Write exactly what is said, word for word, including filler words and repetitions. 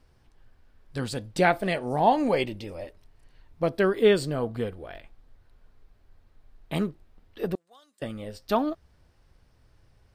There's a definite wrong way to do it, but there is no good way. And the one thing is, don't